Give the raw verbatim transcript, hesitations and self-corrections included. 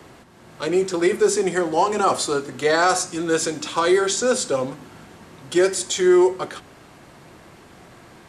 I need to leave this in here long enough so that the gas in this entire system gets to a